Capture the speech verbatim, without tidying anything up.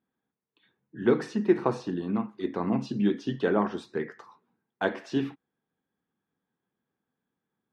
L'oxytétracycline est un antibiotique à large spectre, actif